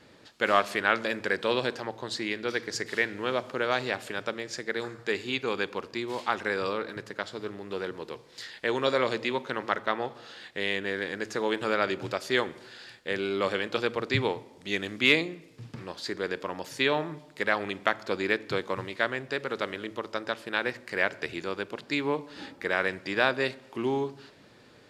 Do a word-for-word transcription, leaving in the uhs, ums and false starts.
Pero al final, entre todos, estamos consiguiendo de que se creen nuevas pruebas y al final también se cree un tejido deportivo alrededor, en este caso, del mundo del motor. Es uno de los objetivos que nos marcamos en, el, en este Gobierno de la Diputación. El, los eventos deportivos vienen bien, nos sirve de promoción, crea un impacto directo económicamente, pero también lo importante al final es crear tejidos deportivos, crear entidades, clubes.